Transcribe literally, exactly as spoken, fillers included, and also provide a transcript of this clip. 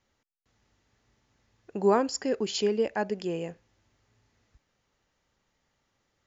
гуамское ущелье адыгея